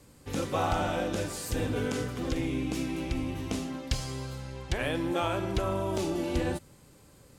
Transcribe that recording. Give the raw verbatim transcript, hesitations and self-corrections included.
the violet sinner clean, and I know, yes,